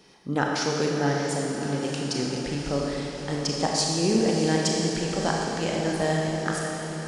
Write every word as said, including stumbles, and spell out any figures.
natural good manners and you know they can do with people. And if that's you and you like to do with people, that could be another aspect.